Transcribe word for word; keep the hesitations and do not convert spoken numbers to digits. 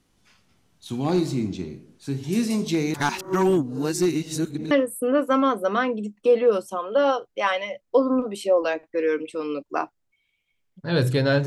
So why is he in jail? So he's in jail. Arasında zaman zaman gidip geliyorsam da yani olumlu bir şey olarak görüyorum çoğunlukla. Evet, genelde